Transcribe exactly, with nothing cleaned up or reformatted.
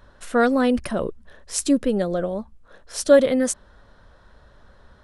fur-lined coat, stooping a little, stood in a